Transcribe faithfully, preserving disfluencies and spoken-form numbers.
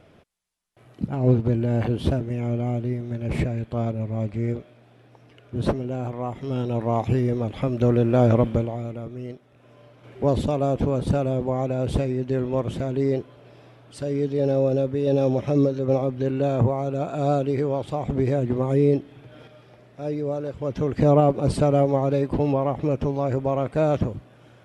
أعوذ بالله السميع العليم من الشيطان الرجيم. بسم الله الرحمن الرحيم. الحمد لله رب العالمين، والصلاة والسلام على سيد المرسلين سيدنا ونبينا محمد بن عبد الله وعلى آله وصحبه أجمعين. أيها الإخوة الكرام، السلام عليكم ورحمة الله وبركاته.